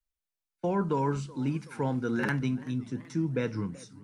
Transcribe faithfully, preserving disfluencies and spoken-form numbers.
Four doors lead from the landing into two bedrooms.